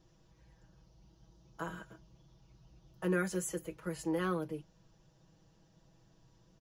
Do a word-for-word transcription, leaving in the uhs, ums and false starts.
uh, a narcissistic personality